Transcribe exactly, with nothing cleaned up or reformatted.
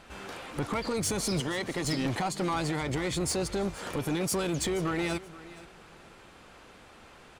The Quicklink system is great because you can customize your hydration system with an insulated tube or any other